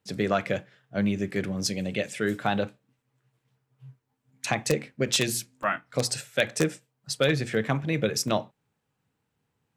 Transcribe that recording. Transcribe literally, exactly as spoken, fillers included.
to be like a only the good ones are going to get through kind of tactic, which is right. cost effective, I suppose, if you're a company, but it's not